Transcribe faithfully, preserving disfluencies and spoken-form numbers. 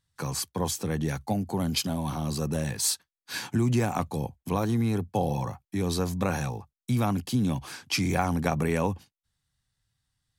z prostredia konkurenčného há zet dé es. Ľudia ako Vladimír Pór, Jozef Brhel, Ivan Kiňo či Jan Gabriel